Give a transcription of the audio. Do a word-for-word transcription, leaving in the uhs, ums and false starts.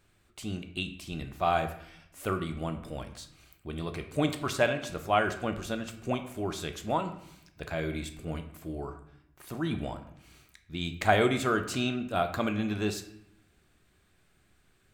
eighteen and five, thirty-one points. When you look at points percentage, the Flyers' point percentage, point four six one. The Coyotes, point four three one. The Coyotes are a team uh, coming into this